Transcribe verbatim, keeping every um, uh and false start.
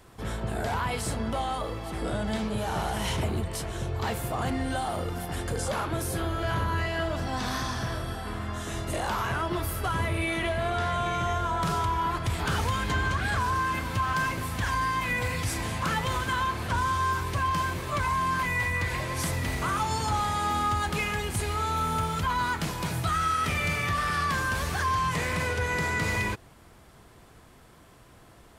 Rise above, burning your hate. I find love, cause I'm a survivor. Yeah, I'm a fighter. I will not hide my face. I will not fall from grace. I'll walk into the fire, baby.